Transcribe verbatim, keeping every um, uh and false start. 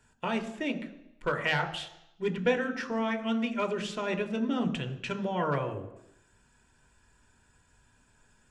I think, perhaps, we'd better try on the other side of the mountain tomorrow.